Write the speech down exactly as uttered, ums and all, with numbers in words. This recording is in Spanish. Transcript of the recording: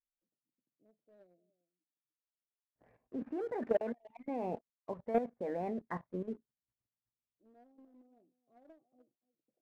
Y siempre que él viene, ustedes se ven así. No, no, no. Ahora,